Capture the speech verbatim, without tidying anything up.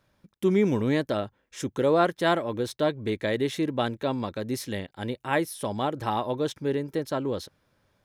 तुमी म्हणूं येता, शुक्रवार चार ऑगस्टाक बेकायदेशीर बांदकाम म्हाका दिसलें आनी आयज सोमार धा ऑगस्ट मेरेन तें चालू आसा.